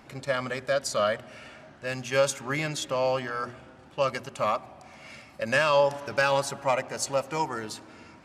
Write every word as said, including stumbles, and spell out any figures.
contaminate that side, then just reinstall your plug at the top. And now the balance of product that's left over is